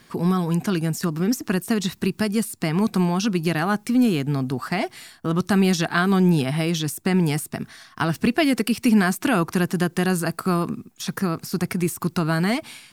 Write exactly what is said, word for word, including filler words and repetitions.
umelú inteligenciu, lebo viem si predstaviť, že v prípade spamu to môže byť relatívne jednoduché, lebo tam je, že áno, nie, hej, že spam, nespam. Ale v prípade takých tých nástrojov, ktoré teda teraz ako však sú také diskutované,